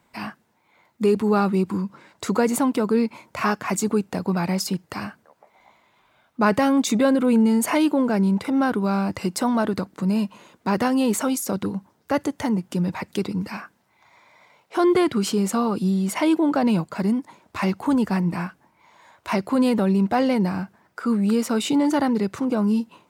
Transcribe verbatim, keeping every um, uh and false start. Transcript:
내부와 외부 두 가지 성격을 다 가지고 있다고 말할 수 있다. 마당 주변으로 있는 사이 공간인 툇마루와 대청마루 덕분에 마당에 서 있어도 따뜻한 느낌을 받게 된다. 현대 도시에서 이 사이 공간의 역할은 발코니가 한다. 발코니에 널린 빨래나 그 위에서 쉬는 사람들의 풍경이